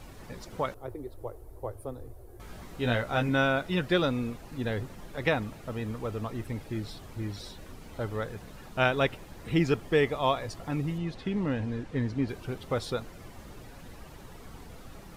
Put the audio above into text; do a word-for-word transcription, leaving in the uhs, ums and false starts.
It's quite. I think it's quite quite funny. You know, and uh, you know, Dylan. You know, again, I mean, whether or not you think he's he's overrated, uh, like he's a big artist, and he used humor in his, in his music to express certain